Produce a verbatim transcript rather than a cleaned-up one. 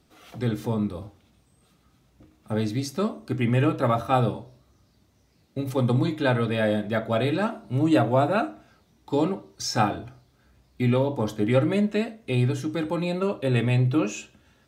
del fondo. ¿Habéis visto? Que primero he trabajado un fondo muy claro de, de acuarela, muy aguada, con sal. Y luego posteriormente he ido superponiendo elementos